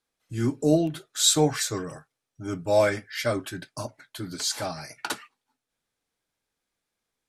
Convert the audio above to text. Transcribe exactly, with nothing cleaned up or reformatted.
“You old sorcerer!” the boy shouted up to the sky.